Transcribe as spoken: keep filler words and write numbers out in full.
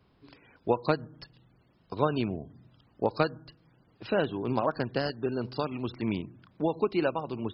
وقد غنموا وقد فازوا، المعركة انتهت بالانتصار للمسلمين وقتل بعض المسلمين.